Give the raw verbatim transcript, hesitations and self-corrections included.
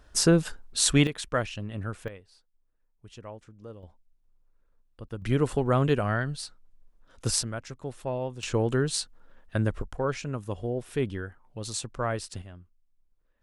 Pensive, sweet expression in her face, which had altered little, but the beautiful rounded arms, the symmetrical fall of the shoulders, and the proportion of the whole figure was a surprise to him.